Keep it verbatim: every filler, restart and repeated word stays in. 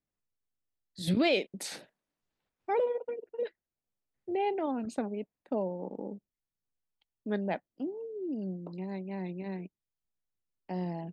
สวิตแน่นอนสวิตโถมันแบบอืมง่ายง่ายง่ายเออ